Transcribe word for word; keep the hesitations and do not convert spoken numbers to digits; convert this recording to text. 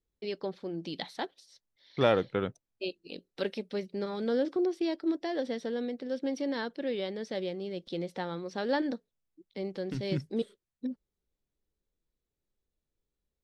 medio confundida, ¿sabes? Claro, claro. Eh, porque pues no, no los conocía como tal, o sea, solamente los mencionaba, pero yo ya no sabía ni de quién estábamos hablando. Entonces, mi,